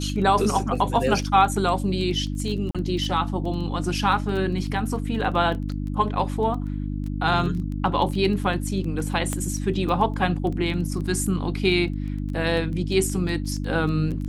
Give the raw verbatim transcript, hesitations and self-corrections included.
Die laufen auf, auf offener Straße, laufen die Ziegen und die Schafe rum. Also Schafe nicht ganz so viel, aber kommt auch vor. Ähm, mhm. Aber auf jeden Fall Ziegen. Das heißt, es ist für die überhaupt kein Problem zu wissen, okay, äh, wie gehst du mit ähm,